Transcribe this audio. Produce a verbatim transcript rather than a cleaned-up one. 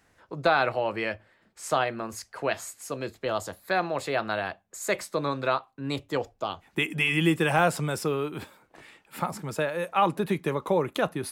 Och där har vi Simons Quest som utspelar sig fem år senare, sextonhundranittioåtta. Det, det är lite det här som är så... fan ska man säga, alltid tyckte det var korkat just